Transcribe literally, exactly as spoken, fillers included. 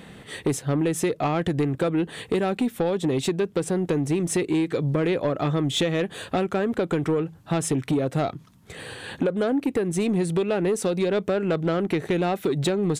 इस हमले से आठ दिन कबल इराकी फौज ने शिद्दत पसंद तंजीम से एक बड़े और अहम शहर अल-काइम का कंट्रोल हासिल किया था। लबनान की तंजीम हिजबुल्लाह ने सऊदी अरब पर लबनान के खिलाफ जंग